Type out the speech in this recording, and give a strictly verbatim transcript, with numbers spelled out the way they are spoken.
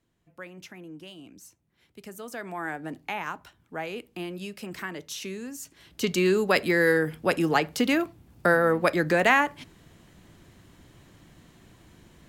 brain training games, because those are more of an app, right? And you can kind of choose to do what you're what you like to do or what you're good at.